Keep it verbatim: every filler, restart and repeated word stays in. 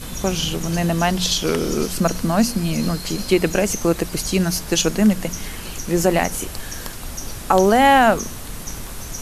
Також вони не менш смертоносні, ну, ті, ті депресії, коли ти постійно сидиш один і ти в ізоляції. Але